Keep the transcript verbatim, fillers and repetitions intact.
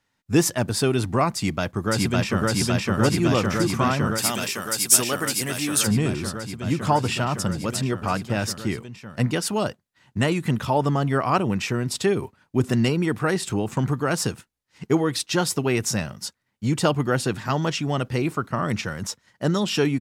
This episode is brought to you by Progressive Insurance. Progressive Insurance. Whether you love true crime or comedy, celebrity interviews or news, you call the shots on what's in your podcast queue. And guess what? Now you can call them on your auto insurance too with the Name Your Price tool from Progressive. It works just the way it sounds. You tell Progressive how much you want to pay for car insurance, and they'll show you